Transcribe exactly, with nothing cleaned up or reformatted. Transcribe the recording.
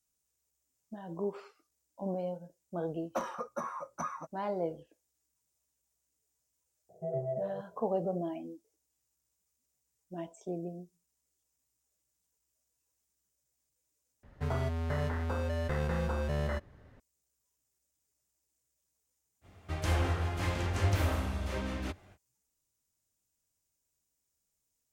מה הגוף אומר, מרגיש, מה הלב, מה קורה במיינד, מה הצלילים.